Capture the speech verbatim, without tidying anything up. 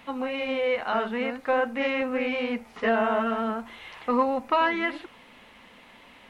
Ми, а жидко дивиться, гупаєш.